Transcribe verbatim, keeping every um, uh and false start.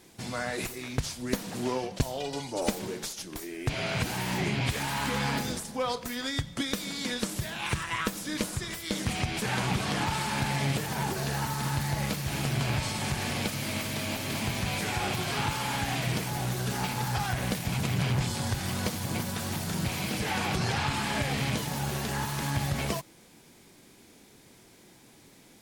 My hatred grow all the more extreme. Can this world really be as sad as it seems? Tonight, tonight, tonight, tonight.